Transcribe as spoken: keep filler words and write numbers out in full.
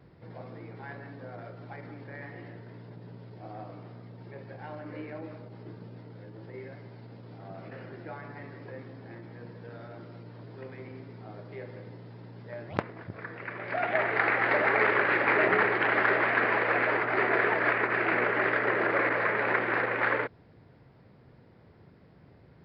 From the Highland uh, Piping Band, uh, Mister Alan Neal is the leader, uh, Mister John Henderson, and Mister Louis uh, Pearson.